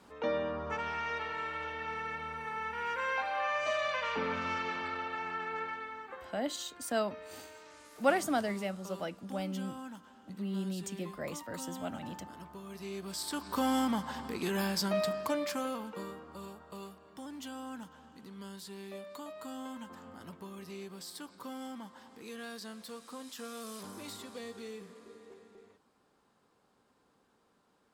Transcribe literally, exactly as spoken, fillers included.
Push. So what are some other examples of like when we need to give grace versus when we need to?